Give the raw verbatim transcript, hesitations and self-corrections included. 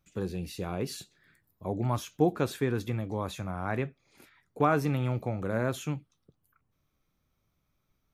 presenciais, algumas poucas feiras de negócio na área, quase nenhum congresso,